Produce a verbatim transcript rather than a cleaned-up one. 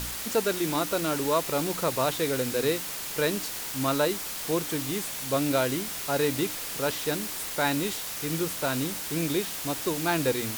ಫ್ರಾನ್ಸದಲ್ಲಿ ಮಾತನಾಡುವ ಪ್ರಮುಖ ಭಾಷೆಗಳೆಂದರೆ French, Malay, Portuguese, Bengali, Arabic, Russian, Spanish, Hindustani, English ಮತ್ತು ಮ್ಯಾಂಡರಿನ್.